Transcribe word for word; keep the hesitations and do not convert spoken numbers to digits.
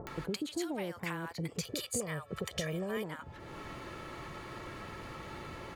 Digital rail card and tickets now with the train lineup.